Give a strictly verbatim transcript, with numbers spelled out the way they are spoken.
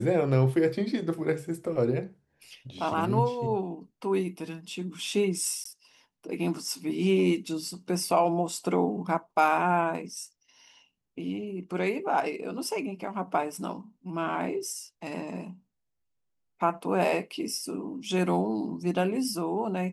é, eu não fui atingido por essa história. Tá lá Gente, no Twitter, antigo X, tem os vídeos, o pessoal mostrou o rapaz e por aí vai. Eu não sei quem que é o rapaz, não, mas é, fato é que isso gerou, um- viralizou, né?